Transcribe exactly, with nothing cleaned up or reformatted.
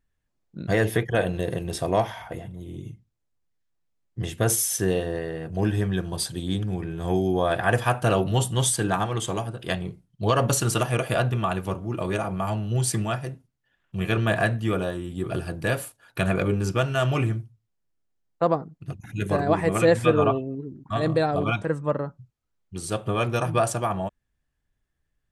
هي الفكرة ان ان صلاح يعني مش بس آه، ملهم للمصريين، واللي هو عارف حتى لو نص نص اللي عمله صلاح ده، يعني مجرد بس ان صلاح يروح يقدم مع ليفربول او يلعب معاهم موسم واحد من غير ما يأدي ولا يبقى الهداف، كان هيبقى بالنسبة لنا ملهم. طبعا. ده راح انت ليفربول، ما واحد بالك بقى سافر ده راح. وحاليا اه بيلعب ما بالك. محترف بره. بالظبط، ما بالك ده راح بقى سبع مواسم.